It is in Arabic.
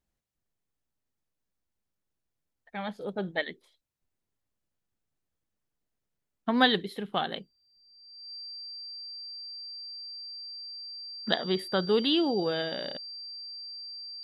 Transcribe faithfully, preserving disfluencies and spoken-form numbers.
خمس قطط بلدي. هما اللي بيصرفوا عليا. لا، بيصطادوا لي و